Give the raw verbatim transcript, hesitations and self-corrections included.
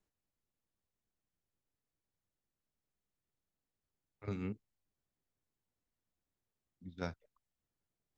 Hı hı. Güzel.